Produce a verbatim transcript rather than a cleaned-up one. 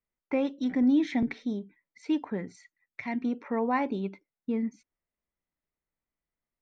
The ignition key sequence can be provided in